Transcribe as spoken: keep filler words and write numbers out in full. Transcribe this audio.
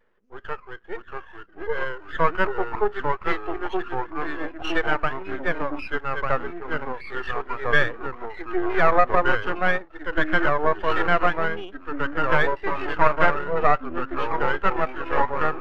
সরকার পক্ষ সেনাবাহিনী যেন কিন্তু এই আলাপ আলোচনায় যেটা দেখা যায় সেনাবাহিনী সরকার